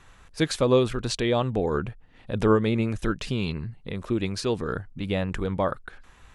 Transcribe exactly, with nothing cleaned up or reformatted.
Six fellows were to stay on board, and the remaining thirteen, including Silver, began to embark.